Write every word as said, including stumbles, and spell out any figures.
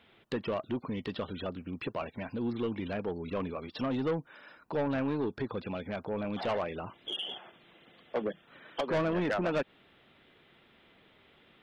တက်ကြွလူခွင့်တက်ကြွလှူရှားသူလူဖြစ်ပါတယ်ခင်ဗျာနှစ်ဦးစလုံးဒီ live ပေါ်ကိုရောက်နေပါပြီကျွန်တော်ရေဆုံးကော်လိုင်းဝင်းကိုဖိတ်ခေါ်ချင်ပါတယ်ခင်ဗျာကော်လိုင်းဝင်းကြားပါရဲ့လားဟုတ်ကဲ့ကော်လိုင်းဝင်းခုနက